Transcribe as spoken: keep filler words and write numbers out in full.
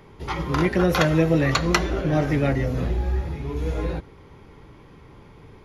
ये colours available है मारुति गाड़ियों में।